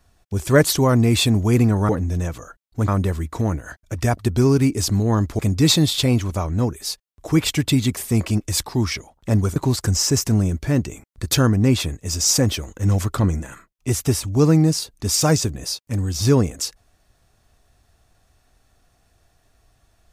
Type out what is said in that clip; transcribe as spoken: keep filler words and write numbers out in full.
With threats to our nation waiting around than ever, when around every corner, adaptability is more important. Conditions change without notice. Quick strategic thinking is crucial, and with obstacles consistently impending, determination is essential in overcoming them. It's this willingness, decisiveness, and resilience